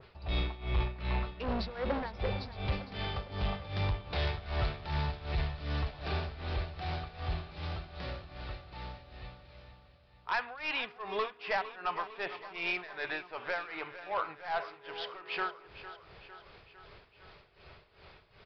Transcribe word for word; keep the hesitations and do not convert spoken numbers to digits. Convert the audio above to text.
Enjoy the message. I'm reading from Luke chapter number fifteen, and it is a very important passage of Scripture.